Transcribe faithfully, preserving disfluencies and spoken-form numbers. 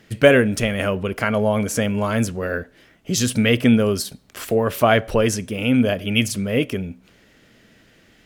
He's better than Tannehill, but kind of along the same lines where he's just making those four or five plays a game that he needs to make, and